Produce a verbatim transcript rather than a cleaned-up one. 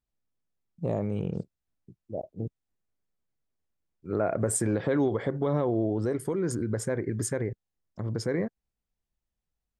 يعني لا. لا بس اللي حلو وبحبها وزي الفل البسارية البسارية. عارف البسارية؟